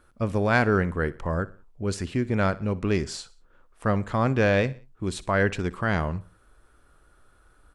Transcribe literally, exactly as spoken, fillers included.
Of the latter, in great part, was the Huguenot noblesse, from Condé, who aspired to the crown,